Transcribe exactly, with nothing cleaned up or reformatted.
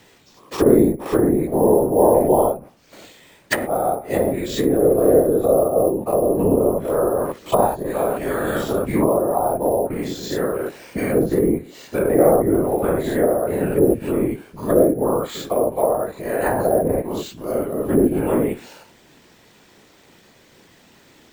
pre pre World War One. Uh, and you see that there's a, a aluminum or plastic on here. There's a few other eyeball pieces here. You can see that they are beautiful things. They are individually great works of art. And as I think was uh, originally